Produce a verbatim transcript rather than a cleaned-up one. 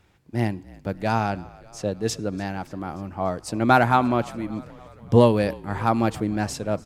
Man, but God said, this is a man after my own heart. So no matter how much we blow it or how much we mess it up,